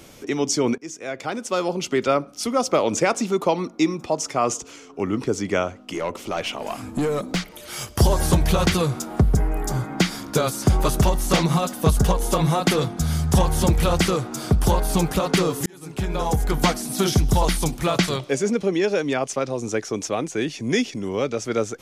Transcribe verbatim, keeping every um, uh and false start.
Emotionen ist er keine zwei Wochen später zu Gast bei uns. Herzlich willkommen im Podcast Olympiasieger Georg Fleischhauer. Yeah. Protz und Platte, das, was Potsdam hat, was Potsdam hatte. Protz und Platte, Protz und Platte. Wir sind Kinder aufgewachsen zwischen Protz und Platte. Es ist eine Premiere im Jahr zweitausendsechsundzwanzig. Nicht nur, dass wir das